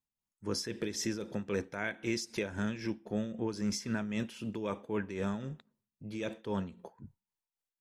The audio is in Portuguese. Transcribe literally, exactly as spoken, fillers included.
Você precisa completar este arranjo com os ensinamentos do acordeão diatônico.